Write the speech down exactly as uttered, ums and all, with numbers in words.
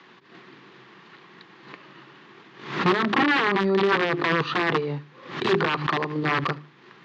Я брала у нее левое полушарие и гавкала много.